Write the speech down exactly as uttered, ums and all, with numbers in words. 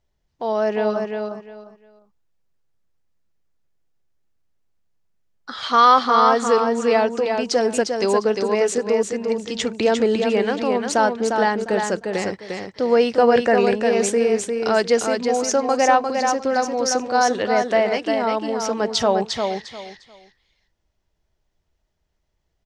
और और हाँ हाँ जरूर यार, तुम भी चल सकते हो अगर तुम्हें ऐसे दो तीन दिन की छुट्टियां मिल रही है ना, तो हम साथ में प्लान कर सकते हैं। तो वही कवर कर लेंगे ऐसे। अ, जैसे मौसम, अगर आपको जैसे थोड़ा मौसम का रहता है ना कि हाँ मौसम अच्छा हो।